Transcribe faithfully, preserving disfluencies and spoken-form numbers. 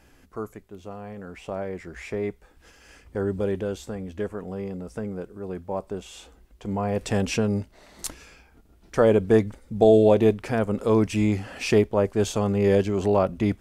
perfect design or size or shape. Everybody does things differently, and the thing that really brought this to my attention, tried a big bowl. I did kind of an O G shape like this on the edge. It was a lot deeper